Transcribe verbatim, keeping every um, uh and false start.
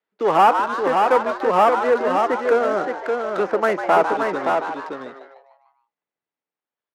Muito rápido, muito rápido, muito rápido, e às vezes você cansa, cansa mais rápido, mais rápido também.